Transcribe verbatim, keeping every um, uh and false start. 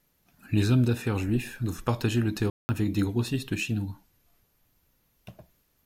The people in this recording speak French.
Les hommes d'affaires juifs doivent partager le terrain avec des grossistes chinois.